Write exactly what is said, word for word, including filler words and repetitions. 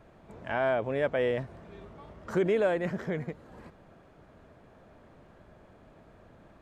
เออพรุ่งนี้จะไปคืนนี้เลยเนี่ยคืนนี้